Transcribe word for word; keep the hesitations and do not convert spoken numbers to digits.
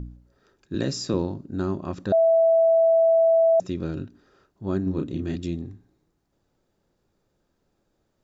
Less so now after the festival, one would imagine.